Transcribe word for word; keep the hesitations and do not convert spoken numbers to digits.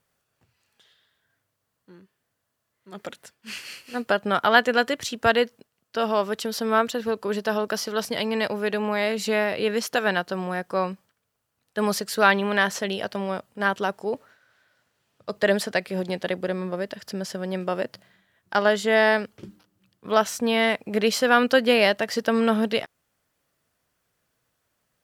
Na prd. Na prd, no. Ale tyhle ty případy toho, o čem jsem vám před chvilkou, že ta holka si vlastně ani neuvědomuje, že je vystavena tomu jako tomu sexuálnímu násilí a tomu nátlaku, o kterém se taky hodně tady budeme bavit a chceme se o něm bavit, ale že vlastně, když se vám to děje, tak si to mnohdy